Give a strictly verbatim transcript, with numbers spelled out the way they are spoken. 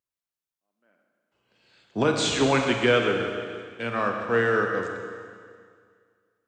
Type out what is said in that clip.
Amen. Let's join together in our prayer of